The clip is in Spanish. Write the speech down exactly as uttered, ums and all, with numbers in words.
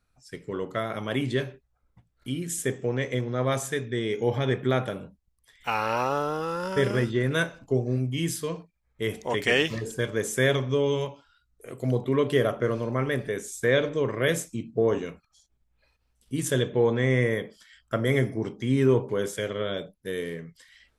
se coloca amarilla y se pone en una base de hoja de plátano. Se Ah, rellena con un guiso, este, ok. que puede ser de cerdo, eh, como tú lo quieras, pero normalmente es cerdo, res y pollo. Y se le pone también encurtido, puede ser eh,